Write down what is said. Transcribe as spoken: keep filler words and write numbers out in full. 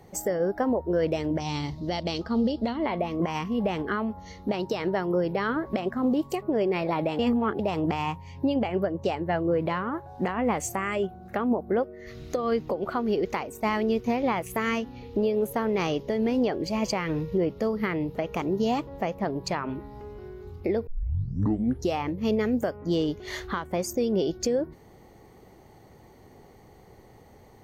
Sự có một người đàn bà và bạn không biết đó là đàn bà hay đàn ông. Bạn chạm vào người đó, bạn không biết chắc người này là đàn em hoặc đàn bà, nhưng bạn vẫn chạm vào người đó. Đó là sai. Có một lúc tôi cũng không hiểu tại sao như thế là sai, nhưng sau này tôi mới nhận ra rằng người tu hành phải cảnh giác, phải thận trọng. Lúc đụng chạm hay nắm vật gì, họ phải suy nghĩ trước.